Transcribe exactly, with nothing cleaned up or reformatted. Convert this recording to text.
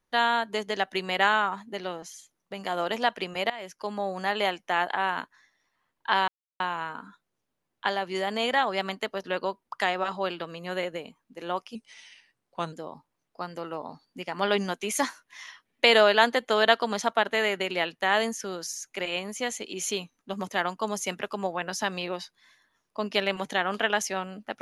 la- desde la primera de los Vengadores, la primera es como una lealtad a, a, a la Viuda Negra. Obviamente, pues luego cae bajo el dominio de, de, de Loki cuando, cuando lo, digamos, lo hipnotiza. Pero él ante todo era como esa parte de, de lealtad en sus creencias y sí, los mostraron como siempre como buenos amigos, con quien le mostraron relación